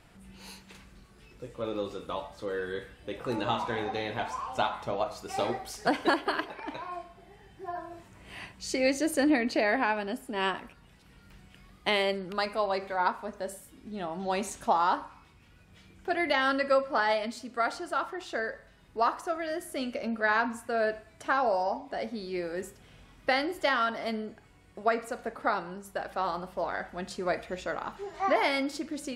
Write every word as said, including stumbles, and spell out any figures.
Like one of those adults where they clean the house during the day and have to stop to watch the soaps. She was just in her chair having a snack. And Michael wiped her off with this, you know, moist cloth. Put her down to go play, and she brushes off her shirt, walks over to the sink and grabs the towel that he used, bends down and wipes up the crumbs that fell on the floor when she wiped her shirt off. Then she proceeds